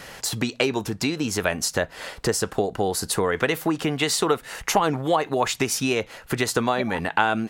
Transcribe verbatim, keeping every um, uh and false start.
to be able to do these events to, to support Paul Sartori. But if we can just sort of try and whitewash this year for just a moment, um,